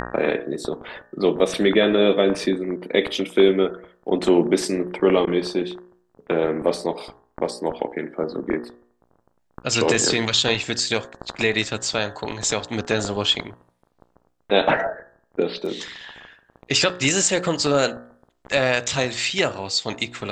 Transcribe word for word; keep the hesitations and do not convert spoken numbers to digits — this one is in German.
feier ich nicht so. So, was ich mir gerne reinziehe, sind Actionfilme und so ein bisschen Thriller-mäßig, ähm, was noch, was noch auf jeden Fall so geht. Also Schaue ich deswegen gerne. wahrscheinlich würdest du dir auch Gladiator zwei angucken. Ist ja auch mit Denzel Washington. Ja, das stimmt. Ich glaube, dieses Jahr kommt sogar äh, Teil vier raus von Equalizer.